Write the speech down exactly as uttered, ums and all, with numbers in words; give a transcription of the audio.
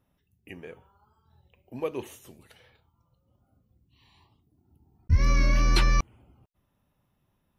e mel. Uma doçura.